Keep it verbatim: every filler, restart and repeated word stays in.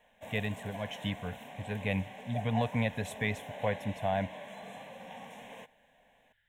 get into it much deeper. Because again, you've been looking at this space for quite some time.